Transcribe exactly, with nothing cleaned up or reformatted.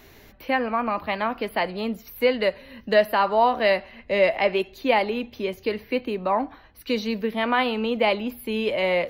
tellement d'entraîneurs que ça devient difficile de, de savoir euh, euh, avec qui aller, puis est-ce que le fit est bon. Ce que j'ai vraiment aimé d'Ali, c'est euh,